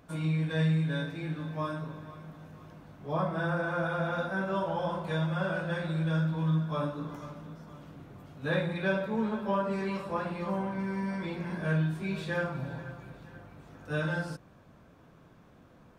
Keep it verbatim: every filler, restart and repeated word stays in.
في ليلة القدر وما أدراك ما ليلة القدر ليلة القدر خير من ألف شهر تنزل